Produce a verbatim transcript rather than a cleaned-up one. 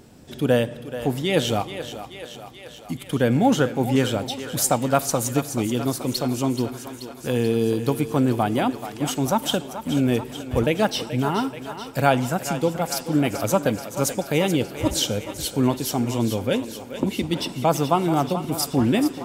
które powierza i które może powierzać ustawodawca zwykły jednostkom samorządu do wykonywania, muszą zawsze polegać na realizacji dobra wspólnego. A zatem zaspokajanie potrzeb wspólnoty samorządowej musi być bazowane na dobru wspólnym,